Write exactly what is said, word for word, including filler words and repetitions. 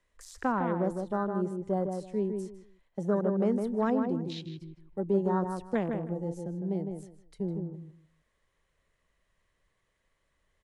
Sky rested on these dead streets as though an immense winding sheet were being outspread over this immense tomb.